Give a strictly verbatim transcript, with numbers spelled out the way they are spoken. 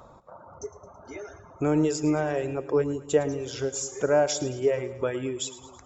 ну не знаю инопланетяне же страшные я их боюсь